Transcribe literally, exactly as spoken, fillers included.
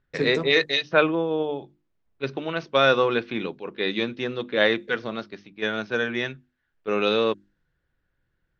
E- ¿cierto? e- Es, algo, es como una espada de doble filo, porque yo entiendo que hay personas que sí quieren hacer el bien, pero luego